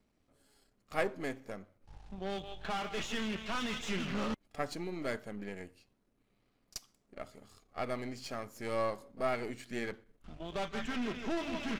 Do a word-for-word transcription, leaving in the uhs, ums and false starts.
Kayıp mı etsem? Bu kardeşim tan için. Taçımı mı versem bilerek? Yok yok. Adamın hiç şansı yok. Bari üçleyelim. Bu da bütün Hun